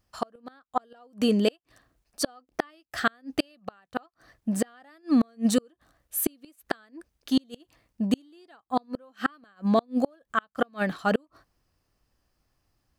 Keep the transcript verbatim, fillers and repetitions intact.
युद्धहरूमा अलाउद्दिनले चगताई खानतेबाट जारान मन्जुर, सिविस्तान, किली, दिल्ली र अमरोहामा मङ्गोल आक्रमणहरू